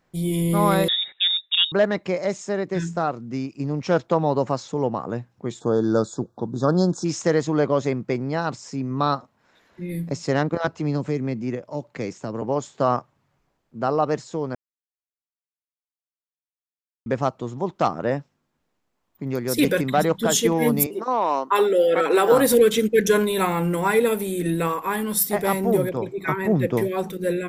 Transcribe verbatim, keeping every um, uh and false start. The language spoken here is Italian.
No, è... E... il problema è che essere testardi in un certo modo fa solo male. Questo è il succo. Bisogna insistere sulle cose, impegnarsi, ma Sì. essere anche un attimino fermi e dire ok, sta proposta dalla persona avrebbe fatto svoltare. Quindi io gli ho Sì, detto in perché varie se tu ci occasioni, pensi, no, per allora, lavori carità. solo cinque giorni l'anno, hai la villa, hai uno Eh, stipendio che appunto, praticamente è appunto. più alto della